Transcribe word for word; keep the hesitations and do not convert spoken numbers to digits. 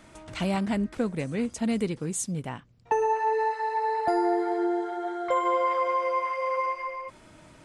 다양한 프로그램을 전해드리고 있습니다.